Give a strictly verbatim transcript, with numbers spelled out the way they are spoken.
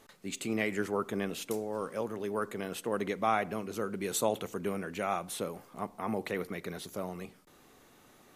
These teenagers working in a store, elderly working in a store to get by don't deserve to be assaulted for doing their job, so I'm, I'm okay with making this a felony.